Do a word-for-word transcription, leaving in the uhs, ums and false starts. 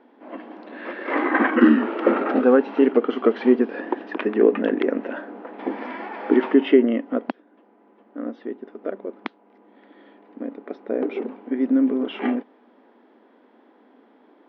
Давайте теперь покажу, как светит светодиодная лента. При включении от... она светит вот так вот. Мы это поставим, чтобы видно было, что мы...